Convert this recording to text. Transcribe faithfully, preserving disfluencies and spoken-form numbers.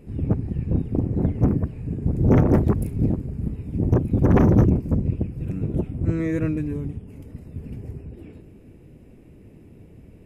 ഇത് രണ്ടും ജോഡി.